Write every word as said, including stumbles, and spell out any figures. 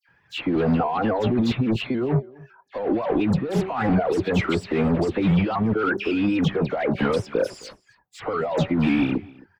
to a non-L G B T Q. But what we did find that was interesting was a younger age of diagnosis for L G B